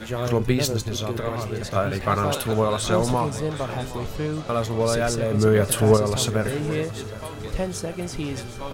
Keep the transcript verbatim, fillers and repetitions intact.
Sulla on business, niin saat rahaa virtaa, eli kanavasta sulla voi olla se oma. Tällä sulla voi olla jälleen myyjät, sulla voi olla se verkko.